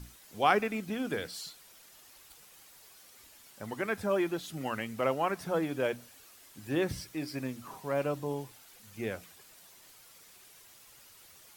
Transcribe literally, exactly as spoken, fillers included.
Why did he do this? And we're going to tell you this morning, but I want to tell you that this is an incredible gift.